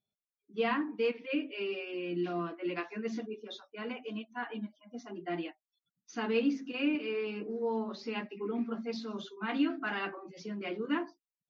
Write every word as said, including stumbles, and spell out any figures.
ya desde eh, la Delegación de Servicios Sociales en esta emergencia sanitaria. Sabéis que eh, hubo, se articuló un proceso sumario para la concesión de ayudas